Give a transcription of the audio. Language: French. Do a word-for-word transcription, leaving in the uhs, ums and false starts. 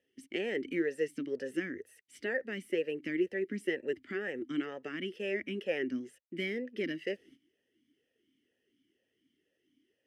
and irresistible desserts. Start by saving thirty-three percent with Prime on all body care and candles. Then get a fifth.